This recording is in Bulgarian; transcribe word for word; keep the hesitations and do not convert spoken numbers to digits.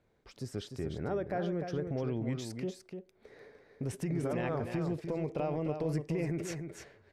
почти същите имена. Да кажем, да човек може логически да стигне за някакъв извод, то му трябва на този клиент.